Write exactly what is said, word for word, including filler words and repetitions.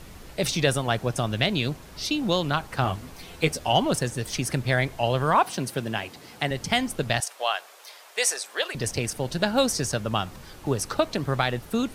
If she doesn't like what's on the menu, she will not come. It's almost as if she's comparing all of her options for the night and attends the best one. This is really distasteful to the hostess of the month, who has cooked and provided food